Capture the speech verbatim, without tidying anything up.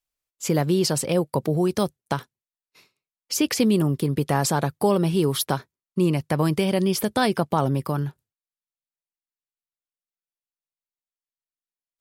sillä viisas eukko puhui totta. Siksi minunkin pitää saada kolme hiusta, niin että voin tehdä niistä taikapalmikon.